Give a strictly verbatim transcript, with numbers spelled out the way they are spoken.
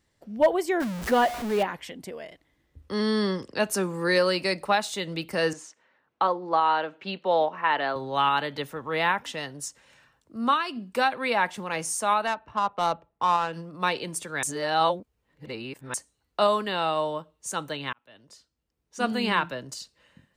What was your gut reaction to it? Mm, that's a really good question because a lot of people had a lot of different reactions. My gut reaction when I saw that pop up on my Instagram, oh no, something happened. Something mm. happened.